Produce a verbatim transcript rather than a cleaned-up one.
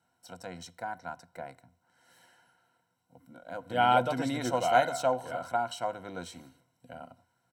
strategische kaart laten kijken. Op de, op de, ja, op de manier zoals wij dat zou, ja. graag zouden willen zien. Ja.